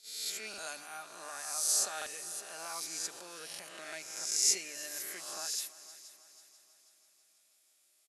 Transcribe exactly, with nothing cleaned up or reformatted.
string right outside. It allows me to boil the kettle and make a cup of tea, and then the fridge lights